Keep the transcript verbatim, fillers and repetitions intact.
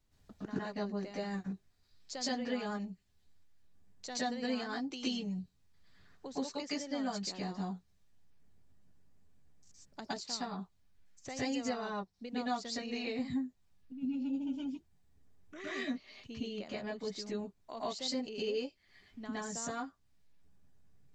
अपना क्या बोलते हैं, चंद्रयान, चंद्रयान तीन, उसको किसने लॉन्च किया था? अच्छा, सही जवाब, बिना ऑप्शन दिए। ठीक है, मैं पूछती हूँ। Option A NASA,